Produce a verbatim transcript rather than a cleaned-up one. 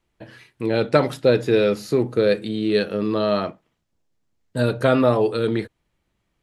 Там, кстати, ссылка и на канал Михаила